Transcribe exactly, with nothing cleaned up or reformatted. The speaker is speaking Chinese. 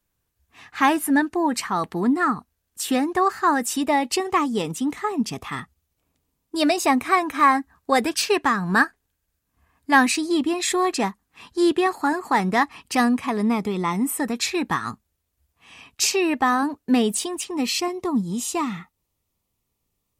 孩子们不吵不闹，全都好奇地睁大眼睛看着他。你们想看看我的翅膀吗？老师一边说着，一边缓缓地张开了那对蓝色的翅膀。翅膀每轻轻地扇动一下，